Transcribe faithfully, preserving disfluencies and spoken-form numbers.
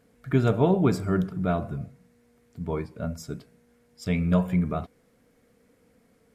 "Because I've always heard about them," the boy answered, saying nothing about it.